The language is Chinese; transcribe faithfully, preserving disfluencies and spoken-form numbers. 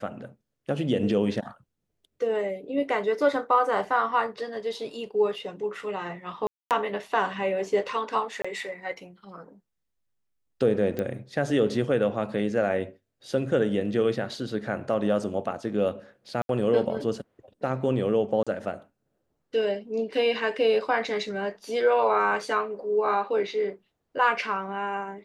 饭的，要去研究一下。对，因为感觉做成煲仔饭的话，真的就是一锅全部出来，然后下面的饭还有一些汤汤水水，还挺好的。对对对，下次有机会的话，可以再来深刻的研究一下，试试看到底要怎么把这个砂锅牛肉煲做成砂锅牛肉煲仔饭。对，你可以还可以换成什么鸡肉啊、香菇啊，或者是腊肠啊，